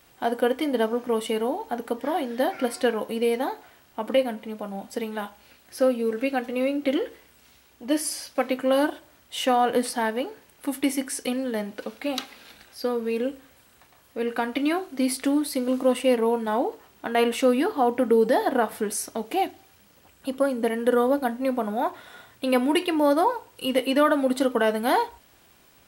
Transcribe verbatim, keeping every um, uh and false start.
அதுக்கடுத்து இந்த double crochet row, அதுக்கப்புறம் இந்த cluster row. இதே தான் அப்படியே கண்டினியூ பண்ணுவோம். சரிங்களா? So you will be continuing till this particular shawl is having fifty-six in length. Okay, so we'll we'll continue these two single crochet row now and I'll show you how to do the ruffles. Okay, இப்போ இந்த ரெண்டு ரோவை continue பண்ணுவோம். நீங்க முடிக்கும் போதும் இத இதோட முடிச்சிர கூடாதுங்க.